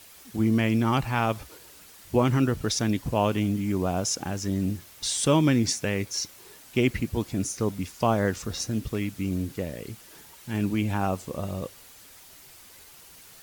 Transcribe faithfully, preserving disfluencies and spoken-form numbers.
We may not have one hundred percent equality in the U S, as in so many states, gay people can still be fired for simply being gay. And we have uh,